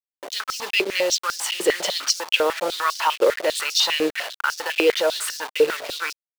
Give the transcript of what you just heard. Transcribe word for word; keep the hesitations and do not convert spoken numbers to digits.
Definitely the big news was his intent to withdraw from the World Health Organization. Uh, the W H O has said that they hope he'll